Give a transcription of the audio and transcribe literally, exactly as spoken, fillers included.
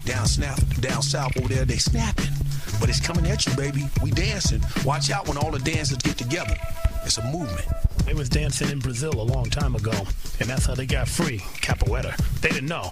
Down snap, down south over there, they snapping. But it's coming at you, baby. We dancing. Watch out when all the dancers get together. It's a movement. They was dancing in Brazil a long time ago, and that's how they got free, Capoeira. They didn't know.